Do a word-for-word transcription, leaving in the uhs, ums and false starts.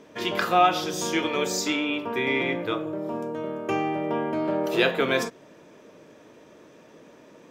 qui crache sur nos cités d'or, fier comme est